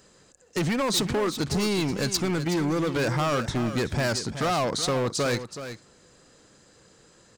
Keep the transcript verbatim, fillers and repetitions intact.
if you don't support the team, it's going to be a little bit hard to get past the drought. So it's like,